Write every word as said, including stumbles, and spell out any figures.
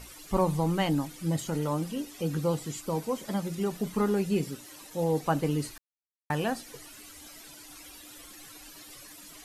προδομένο Μεσολόγγι, εκδόσεις Τόπος, ένα βιβλίο που προλογίζει ο Παντελής Κάλλας.